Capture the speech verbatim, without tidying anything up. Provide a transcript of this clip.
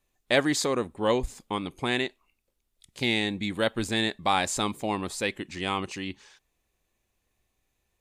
Every sort of growth on the planet can be represented by some form of sacred geometry.